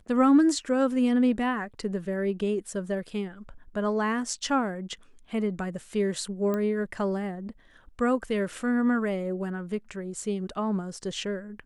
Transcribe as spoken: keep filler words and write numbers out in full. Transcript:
The Romans drove the enemy back to the very gates of their camp, but a last charge, headed by the fierce warrior Khaled, broke their firm array when a victory seemed almost assured.